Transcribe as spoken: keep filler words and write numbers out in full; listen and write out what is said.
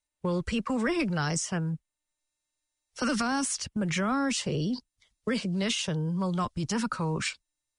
will people recognize him? For the vast majority, recognition will not be difficult.